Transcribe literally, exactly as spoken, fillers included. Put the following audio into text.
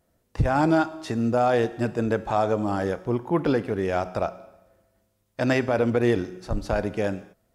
ധ്യാന ചിന്തായജ്ഞത്തിൻ്റെ ഭാഗമായ പുൽക്കൂട്ടിലേക്കൊരു യാത്ര എന്ന ഈ പരമ്പരയിൽ സംസാരിക്കാൻ